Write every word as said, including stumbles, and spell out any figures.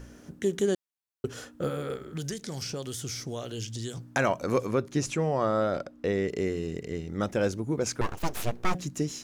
Quel, quel Euh, le déclencheur de ce choix, allais-je dire? Alors, v- votre question euh, est- est- est- m'intéresse beaucoup parce que en fait, j'ai pas quitté